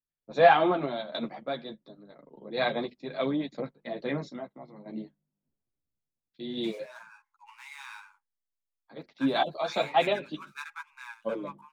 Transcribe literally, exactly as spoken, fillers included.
بس هي عموما انا بحبها جدا، وليها اغاني كتير قوي، اتفرجت يعني تقريبا سمعت معظم اغانيها. في ليها أغنية حاجات كتير، عارف اشهر حاجه في. هقول لك